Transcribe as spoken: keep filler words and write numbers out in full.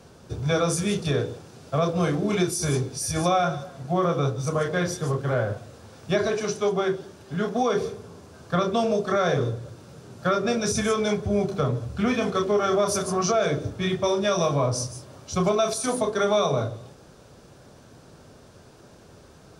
для развития родной улицы, села, города Забайкальского края. Я хочу, чтобы любовь к родному краю, к родным населенным пунктам, к людям, которые вас окружают, переполняла вас, чтобы она все покрывала.